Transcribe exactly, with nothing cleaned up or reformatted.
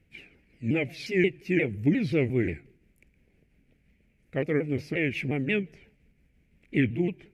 на все те вызовы, которые в настоящий момент идут